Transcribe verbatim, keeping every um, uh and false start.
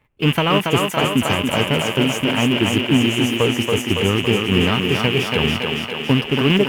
Im Verlauf des zweiten Zeitalters verließen einige Sippen dieses Volkes das Gebirge in nördlicher Richtung und begründeten